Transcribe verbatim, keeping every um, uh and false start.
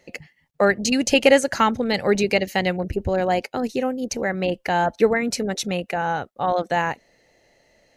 or do you take it as a compliment, or do you get offended when people are like, oh, you don't need to wear makeup, you're wearing too much makeup, all of that?